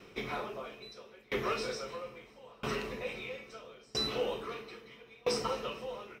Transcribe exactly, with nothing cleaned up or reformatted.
Powered by an Intel processor for only four hundred eighty-eight dollars. More great computers under four hundred dollars.